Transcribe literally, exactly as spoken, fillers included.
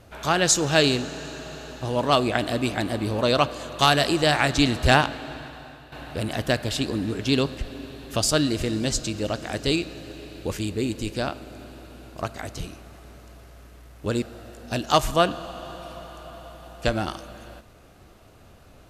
قال سهيل وهو الراوي عن أبيه عن أبي هريرة قال إذا عجلت يعني أتاك شيء يعجلك فصل في المسجد ركعتين وفي بيتك ركعتين. والأفضل كما